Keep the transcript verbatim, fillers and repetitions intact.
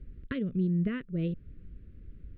I don't mean that way.